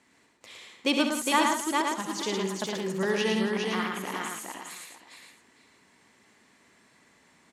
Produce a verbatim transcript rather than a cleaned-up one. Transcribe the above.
They've obsessed with questions of conversion and access.